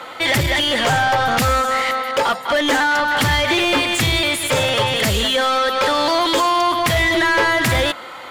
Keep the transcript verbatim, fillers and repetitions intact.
लगी हो अपना फर्ज से कहियो तू